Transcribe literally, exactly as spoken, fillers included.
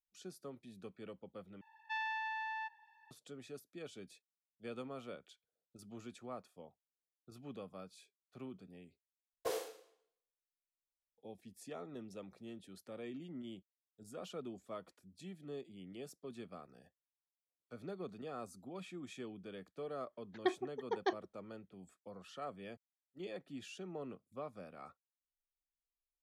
przystąpić dopiero po pewnym. Z czym się spieszyć? Wiadoma rzecz. Zburzyć łatwo. Zbudować trudniej. O oficjalnym zamknięciu starej linii zaszedł fakt dziwny i niespodziewany. Pewnego dnia zgłosił się u dyrektora odnośnego departamentu w Orszawie niejaki Szymon Wawera.